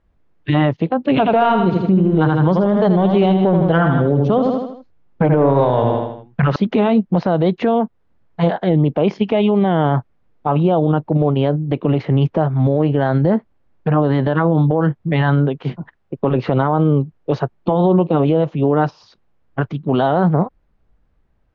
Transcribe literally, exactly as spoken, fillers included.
Eh, fíjate que acá lastimosamente no llegué a encontrar muchos, pero, pero sí que hay. O sea, de hecho, eh, en mi país sí que hay una, había una comunidad de coleccionistas muy grande, pero de Dragon Ball, eran de que, que coleccionaban, o sea, todo lo que había de figuras articuladas, ¿no?